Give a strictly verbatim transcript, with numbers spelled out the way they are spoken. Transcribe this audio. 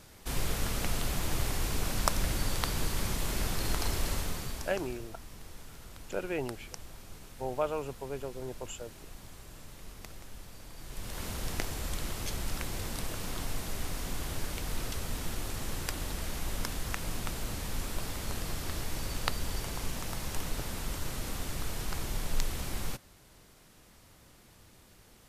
Emil czerwienił się, bo uważał, że powiedział to niepotrzebnie.